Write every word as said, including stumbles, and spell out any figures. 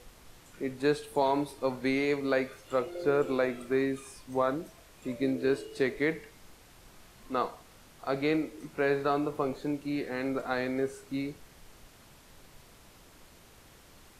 It just forms a wave like structure like this one. You can just check it. Now again press down the function key and the I N S key.